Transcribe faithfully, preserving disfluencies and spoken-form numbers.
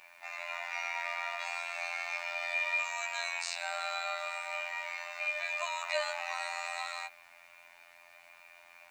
想不敢问。